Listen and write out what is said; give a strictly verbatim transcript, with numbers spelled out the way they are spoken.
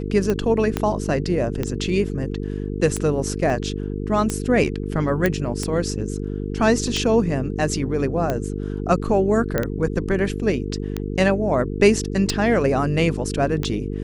gives a totally false idea of his achievement. This little sketch, drawn straight from original sources, tries to show him as he really was, a co-worker with the British fleet in a war based entirely on naval strategy.